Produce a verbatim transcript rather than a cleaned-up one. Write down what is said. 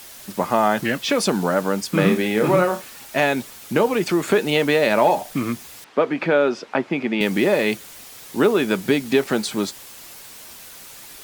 behind, yep. show some reverence maybe mm-hmm. or whatever. And nobody threw a fit in the N B A at all. Mm-hmm. But because I think in the N B A, really the big difference was